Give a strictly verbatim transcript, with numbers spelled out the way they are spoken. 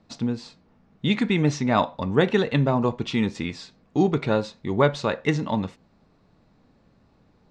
customers, you could be missing out on regular inbound opportunities, all because your website isn't on the